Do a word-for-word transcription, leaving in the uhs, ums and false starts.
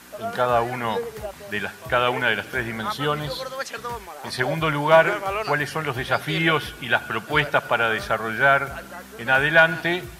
en cada, uno de las, cada una de las tres dimensiones. En segundo lugar, cuáles son los desafíos y las propuestas para desarrollar en adelante.